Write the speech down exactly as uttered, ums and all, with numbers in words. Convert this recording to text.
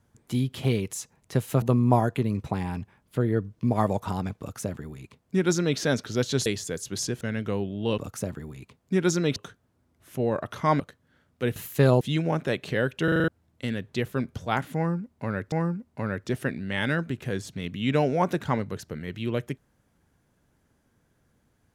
D Cates to fulfill the marketing plan for your Marvel comic books every week. Yeah, it doesn't make sense because that's just a that's specific. I'm going to go look. Books every week. Yeah, it doesn't make sense for a comic. But if, Phil, if you want that character in a different platform or in a form or in a different manner, because maybe you don't want the comic books, but maybe you like the